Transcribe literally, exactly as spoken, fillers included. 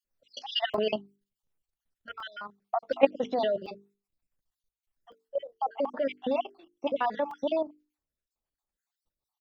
राजा मुझे